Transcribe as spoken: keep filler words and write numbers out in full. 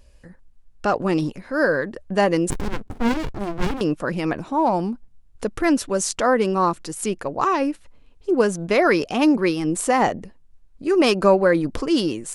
But when he heard that instead of quietly waiting for him at home, the prince was starting off to seek a wife, he was very angry and said, "You may go where you please,